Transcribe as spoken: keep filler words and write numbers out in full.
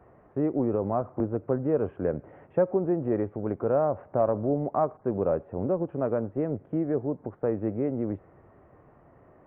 Си уйрымах пызык пылдерішлі. Шакунзенде республикара втарбум акции бұрат. Онда құчынаған зем Киеве ғуд пұқсайзеген